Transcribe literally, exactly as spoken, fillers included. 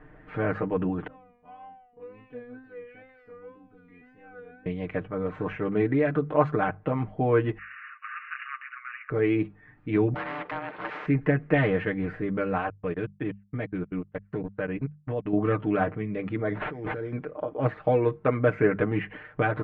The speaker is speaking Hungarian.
felszabadultam az internetre, és elkezdtem modulböngészni az eredményeket, meg a social médiát, ott azt láttam, hogy amerikai jobb szinte teljes egészében látva jött, és megőrültek szó szerint. Vadó gratulált mindenki, meg szó szerint azt hallottam, beszéltem is, változtam